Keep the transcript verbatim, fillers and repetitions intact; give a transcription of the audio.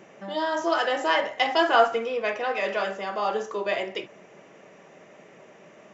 ya so that's why at first I was thinking if I cannot get a job in Singapore I'll just go back and take